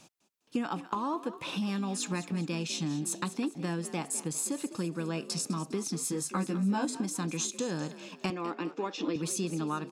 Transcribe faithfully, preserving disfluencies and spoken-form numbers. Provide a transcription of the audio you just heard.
You know, of all the panel's recommendations, I think those that specifically relate to small businesses are the most misunderstood and are unfortunately receiving a lot of